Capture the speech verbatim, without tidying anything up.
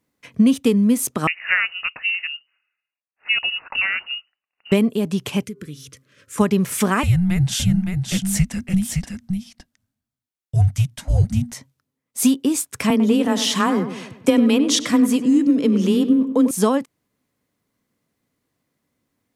nicht den Missbrauch, wenn er die Kette bricht. Vor dem freien Menschen, Menschen erzittert, erzittert nicht. Und die Tugend. Sie ist kein leerer Schall. Der Mensch kann sie üben im Leben und soll